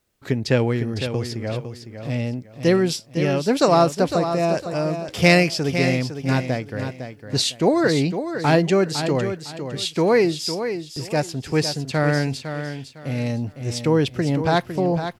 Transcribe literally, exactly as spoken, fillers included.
couldn't tell where you were supposed to go. And there was, you know, there's a lot of stuff like that. Uh, mechanics of the game, not that great. The story, I enjoyed the story. The story is, it's got some twists and turns, and the story is pretty impactful.